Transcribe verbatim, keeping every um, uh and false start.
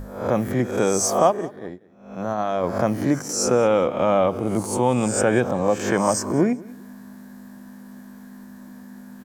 конфликт с фабрикой, на конфликт с э, продукционным советом вообще Москвы.